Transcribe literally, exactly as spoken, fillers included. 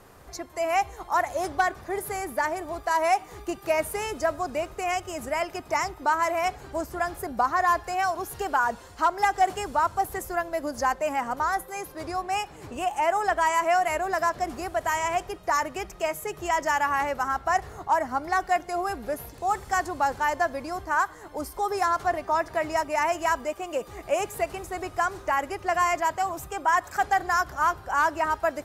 छिपते हैं और एक बार फिर से जाहिर होता है कि कैसे जब वो देखते हैं कि इजराइल के टैंक बाहर है, वो सुरंग से बाहर आते हैं और उसके बाद हमला करके वापस से सुरंग में घुस जाते हैं। हमास ने इस वीडियो में ये एरो लगाया है और एरो लगाकर ये बताया है कि टारगेट कैसे किया जा रहा है वहां पर, और हमला करते हुए विस्फोट का जो बाकायदा वीडियो था उसको भी यहाँ पर रिकॉर्ड कर लिया गया है। ये आप देखेंगे एक सेकेंड से भी कम टारगेट लगाया जाता है और उसके बाद खतरनाक आग आग यहाँ पर